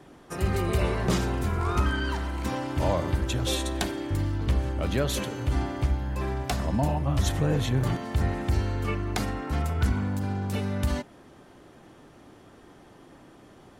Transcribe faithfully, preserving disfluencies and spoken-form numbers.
Or just, just a moment's pleasure.